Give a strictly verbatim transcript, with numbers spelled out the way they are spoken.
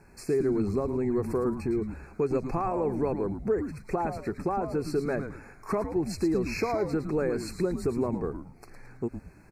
Sailor was lovingly referred to, was a pile of rubber, bricks, plaster, clods of cement, crumpled steel, shards of glass, splints of lumber.